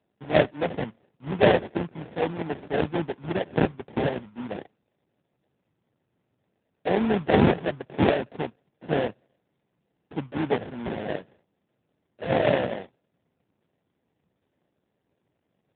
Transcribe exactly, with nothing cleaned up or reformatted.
You guys, listen, you guys think you told me nostalgia, but you don't have the power to do that. Only God has the power to, to, to do this in your life. Uh,